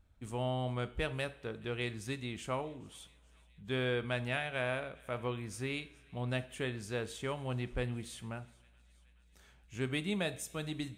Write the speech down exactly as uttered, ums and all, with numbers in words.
qui vont me permettre de réaliser des choses de manière à favoriser mon actualisation, mon épanouissement. Je bénis ma disponibilité